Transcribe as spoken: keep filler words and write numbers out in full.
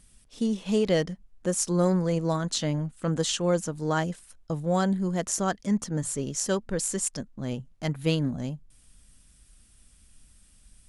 He hated this lonely launching from the shores of life of one who had sought intimacy so persistently and vainly.